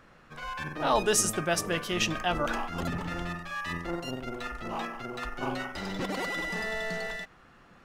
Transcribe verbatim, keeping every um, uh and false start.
Well, this is the best vacation ever.